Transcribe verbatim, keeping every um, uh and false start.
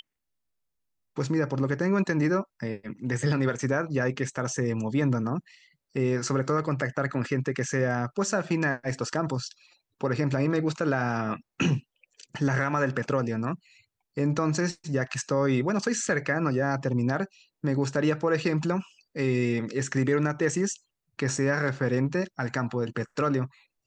Pues mira, por lo que tengo entendido, eh, desde la universidad ya hay que estarse moviendo, ¿no? Eh, sobre todo contactar con gente que sea, pues, afín a estos campos. Por ejemplo, a mí me gusta la, la rama del petróleo, ¿no? Entonces, ya que estoy, bueno, estoy cercano ya a terminar, me gustaría, por ejemplo, eh, escribir una tesis que sea referente al campo del petróleo.